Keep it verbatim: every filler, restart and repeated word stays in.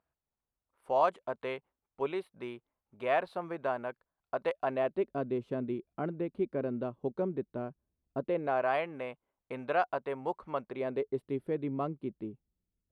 ਫੌਜ ਅਤੇ ਪੁਲਿਸ ਦੀ ਗ਼ੈਰ ਸੰਵਿਧਾਨਕ ਅਤੇ ਅਨੈਤਿਕ ਆਦੇਸ਼ਾਂ ਦੀ ਅਣਦੇਖੀ ਕਰਨ ਦਾ ਹੁਕਮ ਦਿੱਤਾ ਅਤੇ ਨਾਰਾਇਣ ਨੇ ਇੰਦਰਾ ਅਤੇ ਮੁੱਖ ਮੰਤਰੀਆਂ ਦੇ ਅਸਤੀਫੇ ਦੀ ਮੰਗ ਕੀਤੀ।